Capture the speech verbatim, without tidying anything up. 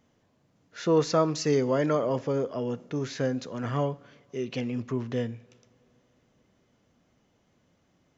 so some say why not offer our two cents on how it can improve then